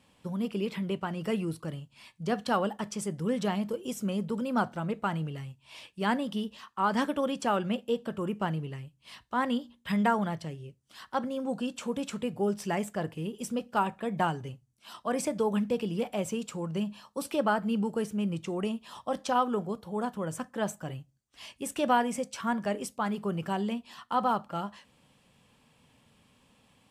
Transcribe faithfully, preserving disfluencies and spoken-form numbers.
धोने के लिए ठंडे पानी का यूज़ करें। जब चावल अच्छे से धुल जाएं तो इसमें दुगनी मात्रा में पानी मिलाएं, यानी कि आधा कटोरी चावल में एक कटोरी पानी मिलाएं। पानी ठंडा होना चाहिए। अब नींबू की छोटे छोटे गोल स्लाइस करके इसमें काट कर डाल दें और इसे दो घंटे के लिए ऐसे ही छोड़ दें। उसके बाद नींबू को इसमें निचोड़ें और चावलों को थोड़ा थोड़ा सा क्रश करें। इसके बाद इसे छान कर इस पानी को निकाल लें। अब आपका